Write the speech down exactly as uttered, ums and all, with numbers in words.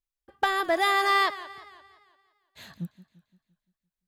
ba ba da da